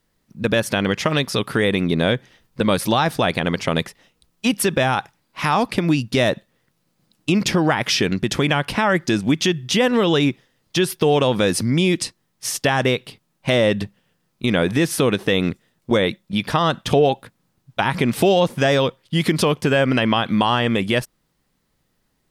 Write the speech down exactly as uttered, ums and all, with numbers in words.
the best animatronics or creating, you know, the most lifelike animatronics. It's about how can we get interaction between our characters, which are generally just thought of as mute, static, head, you know, this sort of thing where you can't talk back and forth. They'll, you can talk to them and they might mime a yes.